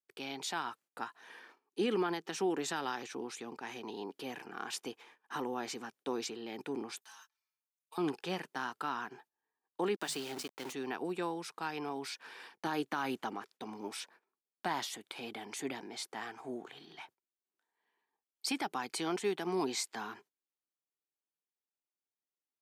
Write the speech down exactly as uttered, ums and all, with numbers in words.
hetkeen saakka, ilman että suuri salaisuus, jonka he niin kernaasti haluaisivat toisilleen tunnustaa, on kertaakaan, olipa siihen sitten syynä ujous, kainous tai taitamattomuus, päässyt heidän sydämestään huulille. Sitä paitsi on syytä muistaa,